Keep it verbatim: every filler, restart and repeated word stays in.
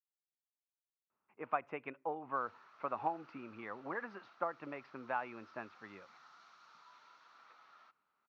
If I take an over for the home team here, where does it start to make some value and sense for you?